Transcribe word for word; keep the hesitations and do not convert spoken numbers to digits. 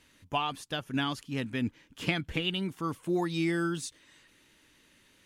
Bob Stefanowski had been campaigning for four years.